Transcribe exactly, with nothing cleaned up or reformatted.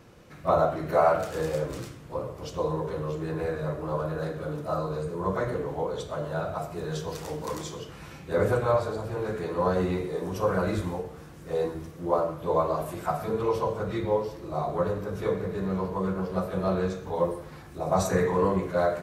para aplicar eh, bueno, pues todo lo que nos viene de alguna manera implementado desde Europa y que luego España adquiere estos compromisos. Y a veces me da la sensación de que no hay eh, mucho realismo en cuanto a la fijación de los objetivos, la buena intención que tienen los gobiernos nacionales con la base económica